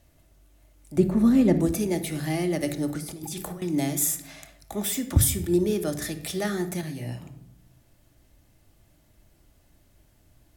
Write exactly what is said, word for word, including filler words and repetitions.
Découvrez la beauté naturelle avec nos cosmétiques wellness, conçus pour sublimer votre éclat intérieur.